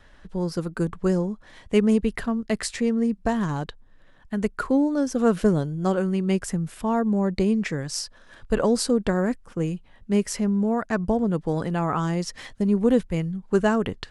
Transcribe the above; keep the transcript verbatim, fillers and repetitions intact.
Principles of a good will, they may become extremely bad, and the coolness of a villain not only makes him far more dangerous, but also directly makes him more abominable in our eyes than he would have been without it.